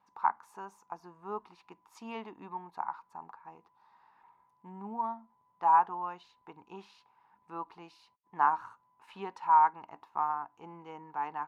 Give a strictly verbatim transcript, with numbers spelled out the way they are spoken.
Praxis, also wirklich gezielte Übungen zur Achtsamkeit. Nur dadurch bin ich wirklich nach vier Tagen etwa in den Weihnachten